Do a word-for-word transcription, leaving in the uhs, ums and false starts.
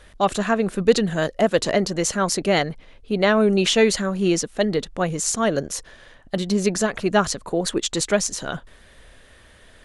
After having forbidden her ever to enter this house again, he now only shows how he is offended by his silence, and it is exactly that, of course, which distresses her.